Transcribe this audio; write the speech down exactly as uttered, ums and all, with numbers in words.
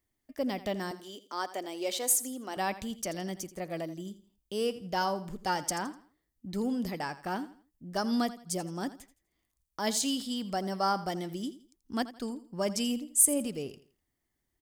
ನಾಯಕ ನಟನಾಗಿ ಆತನ ಯಶಸ್ವಿ ಮರಾಠಿ ಚಲನಚಿತ್ರಗಳಲ್ಲಿ ಏಕ್ ಡಾವ್ ಭುತಾಚಾ, ಧೂಮ್ ಧಡಾಕಾ, ಗಮ್ಮತ್ ಜಮ್ಮತ್, ಅಶೀ ಹೀ ಬನವಾ ಬನವಿ ಮತ್ತು ವಜೀರ್ ಸೇರಿವೆ.